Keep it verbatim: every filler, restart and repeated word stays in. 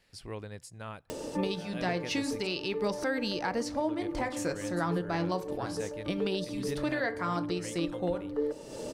this world, and it's not. Mayhew died Tuesday, April thirtieth, at his home in Texas, surrounded by loved ones. In Mayhew's Twitter account, they say, quote,